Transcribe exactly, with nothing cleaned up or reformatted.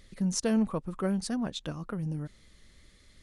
and stonecrop have grown so much darker in the road.